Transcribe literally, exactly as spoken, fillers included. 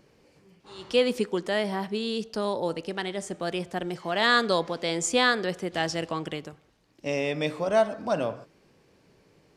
¿Y qué dificultades has visto o de qué manera se podría estar mejorando o potenciando este taller concreto? Eh, mejorar, bueno,